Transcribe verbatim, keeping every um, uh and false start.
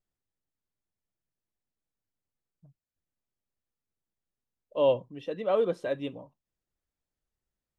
اه مش قديم قوي بس قديم اه.